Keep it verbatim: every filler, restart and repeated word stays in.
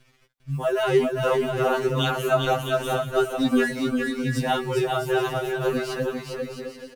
मला